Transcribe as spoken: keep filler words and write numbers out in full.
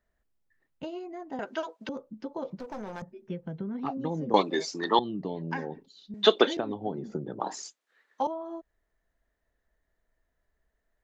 えー、なんだろう、ど、ど、どこ、どこの町っていうか、どのあ、辺にロン住んでドンですね。ロンドンあ、のちょっと北の方に住んでます。あ